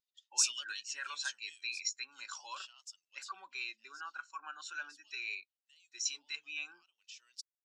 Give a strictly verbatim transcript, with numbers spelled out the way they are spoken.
o influenciarlos a que te, estén mejor, es como que de una u otra forma no solamente te, te sientes bien